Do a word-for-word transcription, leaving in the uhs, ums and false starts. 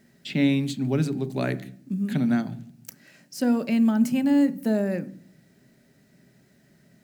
changed, and what does it look like mm-hmm. kind of now? So in Montana, the